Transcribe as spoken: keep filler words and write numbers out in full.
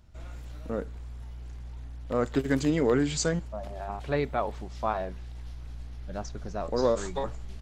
Right. Uh, could you continue? What did you say? Oh, yeah, I played Battlefield five, but that's because that was what about free.